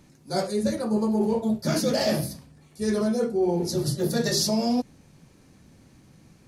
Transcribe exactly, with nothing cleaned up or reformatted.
Ou quand je rêve, je fais des sons.